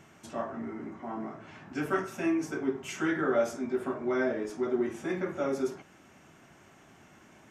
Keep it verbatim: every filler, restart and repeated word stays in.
start removing karma. Different things that would trigger us in different ways, whether we think of those as